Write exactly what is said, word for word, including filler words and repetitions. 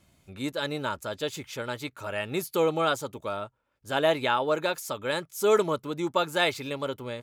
संगीत आनी नाचाच्या शिक्षणाची खऱ्यांनीच तळमळ आसा तुका, जाल्यार ह्या वर्गाक सगळ्यांत चड म्हत्व दिवपाक जाय आशिल्लें मरे तुवें.